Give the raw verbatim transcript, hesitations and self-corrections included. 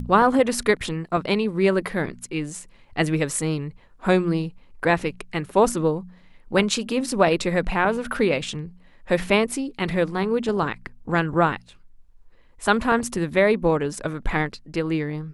While her description of any real occurrence is, as we have seen, homely, graphic, and forcible, when she gives way to her powers of creation, her fancy and her language alike run riot, sometimes to the very borders of apparent delirium.